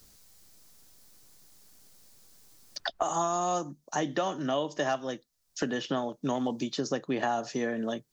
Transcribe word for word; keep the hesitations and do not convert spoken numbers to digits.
Uh, I don't know if they have like traditional normal beaches like we have here in like